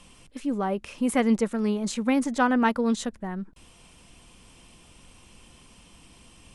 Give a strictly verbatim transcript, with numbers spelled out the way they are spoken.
If you like, he said indifferently, and she ran to John and Michael and shook them.